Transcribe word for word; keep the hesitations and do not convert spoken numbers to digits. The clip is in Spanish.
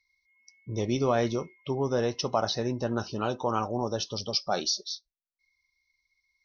Debido a ello, tuvo derecho para ser internacional con alguno de estos dos países.